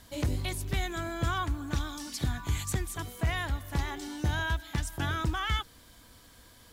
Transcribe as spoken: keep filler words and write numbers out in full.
It's been a long, long time since I felt that love has found my